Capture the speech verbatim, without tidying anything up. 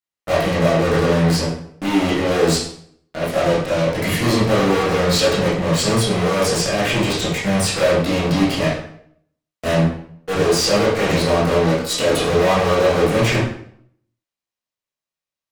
talking about other things, and B is I thought uh, the confusing part of the order would start to make more sense when you realize it's actually just a transcribed D and D camp. And it is several pages long that starts with a long road of adventure.